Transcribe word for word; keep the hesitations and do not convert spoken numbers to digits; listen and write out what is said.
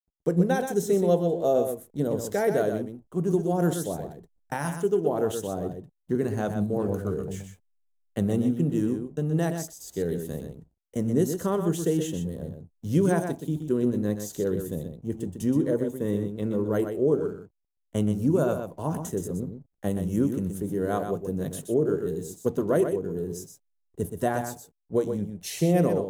but not to the same level of, you know, skydiving. Go do the water slide. After the water slide, you're going to have more courage. And then you can do the next scary thing. In this conversation, man, you have to keep doing the next scary thing. You have to do everything in the right order. And you have autism, and you can figure out what the next order is, what the right order is, if that's what you channel